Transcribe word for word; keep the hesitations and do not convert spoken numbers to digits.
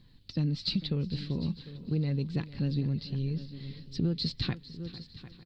done this tutorial before, we know the exact colours we want to use. So we'll just type, we'll just type